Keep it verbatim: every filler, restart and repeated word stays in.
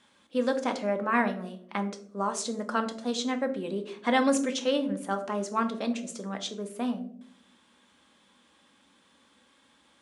He looked at her admiringly, and, lost in the contemplation of her beauty, had almost betrayed himself by his want of interest in what she was saying.